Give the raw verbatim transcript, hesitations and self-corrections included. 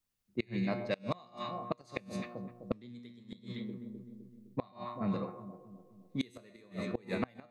っていう風になっちゃうのは、まあ、確かに倫理的に、まあ、なんだろう、卑下されるような行為ではないな